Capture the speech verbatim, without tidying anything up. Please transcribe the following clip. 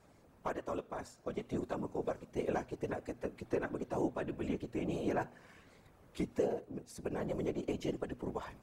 pada tahun lepas, objektif utama Kobar kita ialah kita nak kita, kita nak beritahu pada belia kita ini ialah kita sebenarnya menjadi ejen pada perubahan.